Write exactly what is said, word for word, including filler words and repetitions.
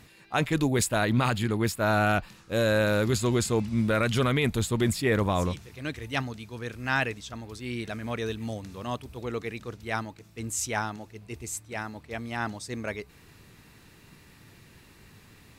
anche tu questa, immagino, questa, eh, questo, questo ragionamento, questo pensiero, Paolo. Sì, perché noi crediamo di governare, diciamo così, la memoria del mondo, no? Tutto quello che ricordiamo, che pensiamo, che detestiamo, che amiamo, sembra che